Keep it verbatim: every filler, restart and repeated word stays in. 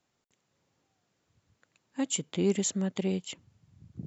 а четыре смотреть